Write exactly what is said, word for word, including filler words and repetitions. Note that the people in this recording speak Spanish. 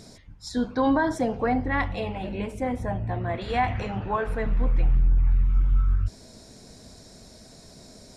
Su tumba se encuentra en la iglesia de Santa María en Wolfenbüttel.